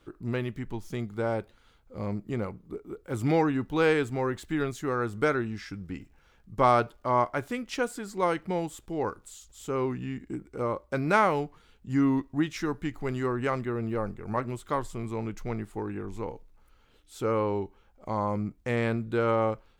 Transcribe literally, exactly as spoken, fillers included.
Many people think that, um, you know, as more you play, as more experienced you are, as better you should be. But uh, I think chess is like most sports. So you uh, and now you reach your peak when you're younger and younger. Magnus Carlsen is only twenty-four years old. So um, and uh,